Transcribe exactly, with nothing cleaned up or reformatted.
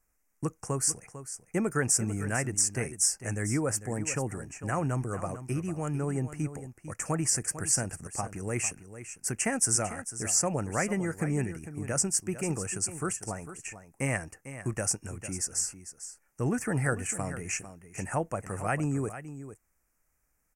Look closely. Immigrants in the United States and their U S born children now number about eighty-one million people, or twenty-six percent of the population. So chances are there's someone right in your community who doesn't speak English as a first language and who doesn't know Jesus. The Lutheran Heritage Foundation can help by providing you with